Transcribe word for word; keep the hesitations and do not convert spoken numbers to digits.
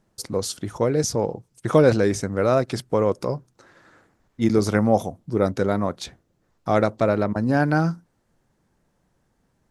los frijoles o frijoles le dicen, ¿verdad? Aquí es poroto y los remojo durante la noche. Ahora para la mañana,